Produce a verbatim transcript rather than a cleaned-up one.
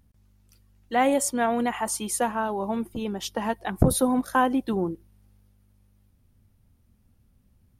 لا يسمعون حسيسها وهم فيما اشتهت أنفسهم خالدون